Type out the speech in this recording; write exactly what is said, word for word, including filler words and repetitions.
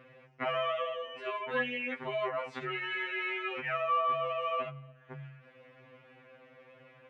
to leave for Australia.